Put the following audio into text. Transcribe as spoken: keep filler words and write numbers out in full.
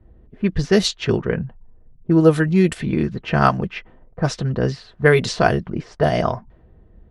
If you possess children, he will have renewed for you the charm which custom does very decidedly stale.